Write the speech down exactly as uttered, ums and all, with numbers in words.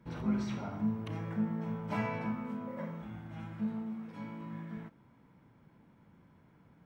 Todesfern.